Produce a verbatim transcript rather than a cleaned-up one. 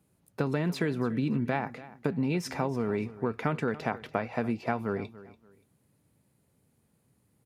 The Lancers were beaten back, but Ney's cavalry were counterattacked by heavy cavalry.